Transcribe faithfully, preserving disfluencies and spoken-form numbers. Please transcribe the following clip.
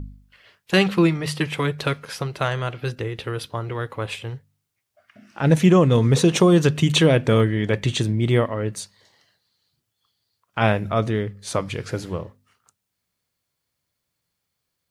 Thankfully, Mister Choi took some time out of his day to respond to our question. And if you don't know, Mister Choi is a teacher at Dalgary that teaches media arts and other subjects as well.